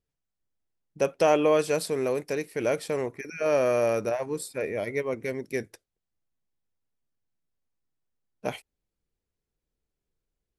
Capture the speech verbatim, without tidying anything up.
ده بتاع اللي هو جاسون، لو انت ليك في الاكشن وكده ده بص هيعجبك جامد جدا.